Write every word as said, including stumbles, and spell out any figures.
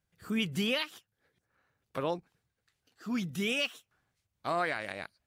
Goeiedag. Pardon? Goeiedag. Oh, ja, ja, ja.